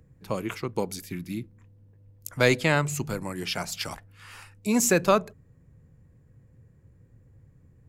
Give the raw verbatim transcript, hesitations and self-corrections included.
تاریخ شد، بابزی تری دی و یکی هم سوپر ماریو شصت و چهار. این سه تا